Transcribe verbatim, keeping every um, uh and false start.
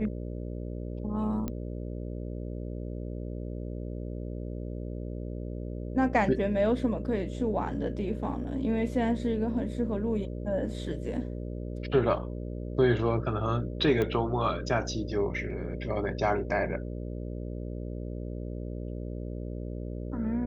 哦，那感觉没有什么可以去玩的地方了，因为现在是一个很适合露营的时间。是的，所以说可能这个周末假期就是主要在家里待着。嗯。